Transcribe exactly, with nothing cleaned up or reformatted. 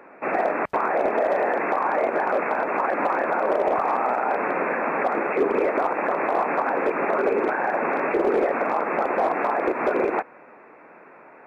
Juliet Oscar four five Victor Lima.